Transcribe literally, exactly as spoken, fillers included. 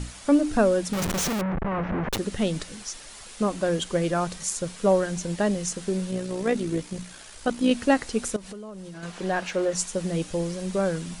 from the poets must be similar powerful to the painters, not those great artists of Florence and Venice of whom he has already written, but the eclectics of Bologna, the naturalists of Naples and Rome.